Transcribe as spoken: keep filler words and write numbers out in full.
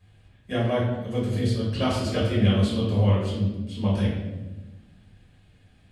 gamla, för att det finns klassiska tidningar som inte har som, som man tänker.